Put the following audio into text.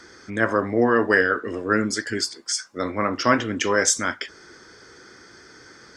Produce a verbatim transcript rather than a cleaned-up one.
I'm never more aware of a room's acoustics than when I'm trying to enjoy a snack.